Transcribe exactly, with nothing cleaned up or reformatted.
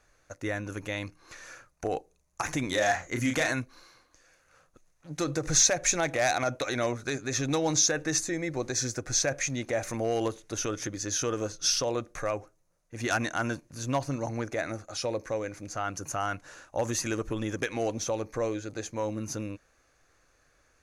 at the end of a game. But I think, yeah, if you're getting the, the perception I get, and I, you know, this, this is no one said this to me, but this is the perception you get from all of the sort of tributes. Is sort of a solid pro. If you and, and there's nothing wrong with getting a, a solid pro in from time to time. Obviously, Liverpool need a bit more than solid pros at this moment, and